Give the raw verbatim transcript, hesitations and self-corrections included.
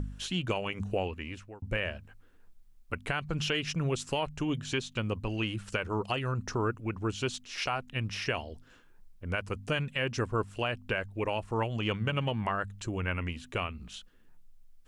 Seagoing qualities were bad, but compensation was thought to exist in the belief that her iron turret would resist shot and shell, and that the thin edge of her flat deck would offer only a minimum mark to an enemy's guns.